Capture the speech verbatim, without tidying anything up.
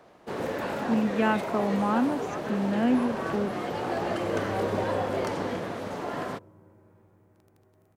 Илья Колмановский на ютуб.